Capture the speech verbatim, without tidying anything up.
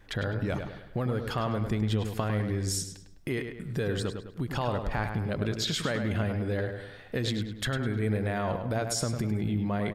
Sure. Yeah. One of the common things you'll find is it. There's a we call it a packing nut, but it's just right behind there. As you turn it in and out, that's something that you might